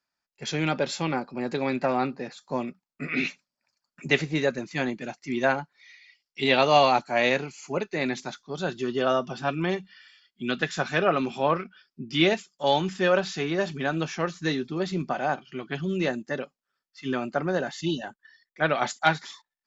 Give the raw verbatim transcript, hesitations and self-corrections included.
que soy una persona, como ya te he comentado antes, con déficit de atención e hiperactividad, he llegado a, a caer fuerte en estas cosas. Yo he llegado a pasarme, y no te exagero, a lo mejor diez o once horas seguidas mirando shorts de YouTube sin parar, lo que es un día entero, sin levantarme de la silla. Claro, hasta,